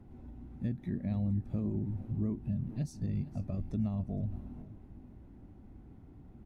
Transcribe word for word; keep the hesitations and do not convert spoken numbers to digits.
Edgar Allan Poe wrote an essay about the novel.